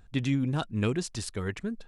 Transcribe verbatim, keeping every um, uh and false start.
Did you not notice discouragement?